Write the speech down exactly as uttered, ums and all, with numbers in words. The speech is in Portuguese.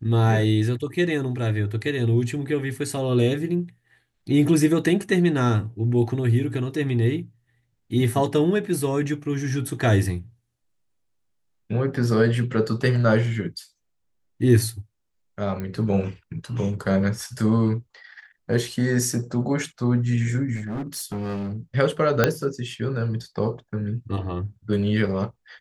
Mas eu tô querendo um pra ver, eu tô querendo. O último que eu vi foi Solo Leveling. E inclusive eu tenho que terminar o Boku no Hero, que eu não terminei. E falta um episódio pro Jujutsu Kaisen. Um episódio pra tu terminar Jujutsu. Isso. Ah, muito bom, muito bom, cara. Se tu, acho que se tu gostou de Jujutsu, mano, Hell's Paradise tu assistiu, né? Muito top também, Aham. do Ninja lá.